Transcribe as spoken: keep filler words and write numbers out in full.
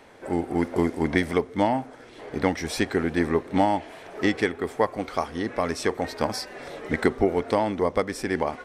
au, au, au développement. Et donc je sais que le développement est quelquefois contrarié par les circonstances, mais que pour autant on ne doit pas baisser les bras.